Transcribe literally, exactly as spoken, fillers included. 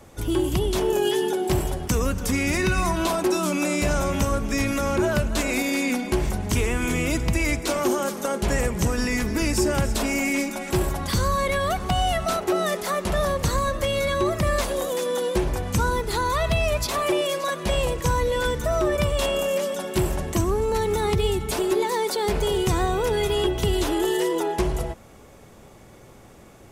तू थिलु मो दुनिया मो दिन राती केमिति कह तते भूली बिसाकी थारोटी मो कथा तो भाबिलु नहीं आधारे छाड़ी मते गलो दूरे तू मनरे थिला जदी आउरे केही